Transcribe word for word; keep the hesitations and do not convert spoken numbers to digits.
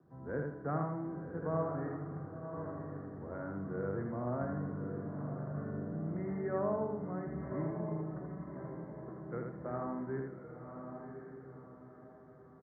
There's something about it when they remind me of my feet that found it